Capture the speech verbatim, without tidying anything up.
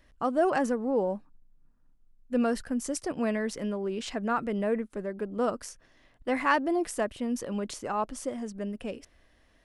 Although, as a rule, the most consistent winners in the leash have not been noted for their good looks, there have been exceptions in which the opposite has been the case.